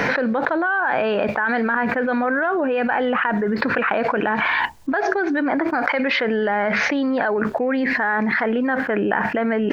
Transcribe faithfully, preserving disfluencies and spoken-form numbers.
في البطله اتعامل معاها كذا مره وهي بقى اللي حببته في الحياه كلها. بس بس بما انك ما بتحبش الصيني او الكوري فنخلينا في الافلام